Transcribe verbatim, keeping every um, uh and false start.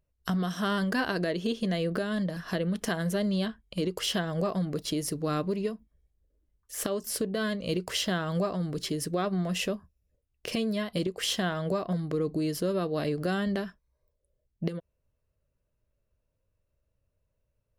Amahanga agari haihi na Uganda harimu Tanzania erikushangwa omu bukiizi bwa buryo, South Sudan erikushangwa omu bukiizi bwa bumosho, Kenya erikushangwa omu buro bw'izooba bwa Uganda, Demo